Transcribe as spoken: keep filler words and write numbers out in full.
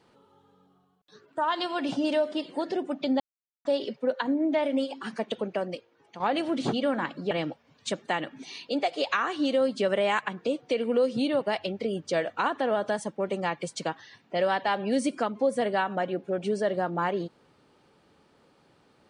టాలీవుడ్ హీరోకి కూతురు పుట్టిందంటే ఇప్పుడు అందరినీ ఆకట్టుకుంటోంది. టాలీవుడ్ హీరోనా ఎవరేమో చెప్తాను. ఇంతకీ ఆ హీరో ఎవరయా అంటే తెలుగులో హీరోగా ఎంట్రీ ఇచ్చాడు. ఆ తర్వాత సపోర్టింగ్ ఆర్టిస్ట్గా, తర్వాత మ్యూజిక్ కంపోజర్గా మరియు ప్రొడ్యూసర్గా మారి